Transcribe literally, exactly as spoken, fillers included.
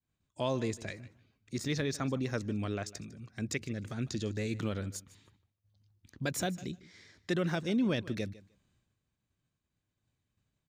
all this time. It's literally somebody has been molesting them and taking advantage of their ignorance. But sadly, they don't have anywhere to get